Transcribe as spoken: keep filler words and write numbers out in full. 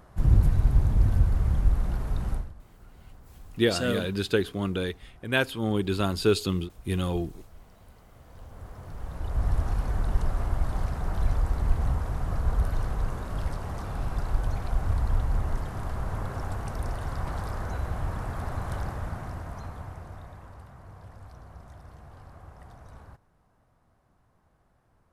Yeah, so, yeah, it just takes one day. And that's when we design systems, you know.